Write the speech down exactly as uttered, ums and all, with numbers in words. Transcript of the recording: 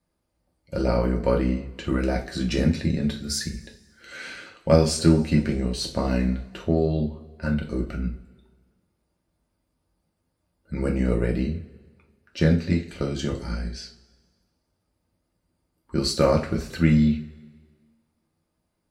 Allow your body to relax gently into the seat, while still keeping your spine tall and open. And when you are ready, gently close your eyes. We'll start with three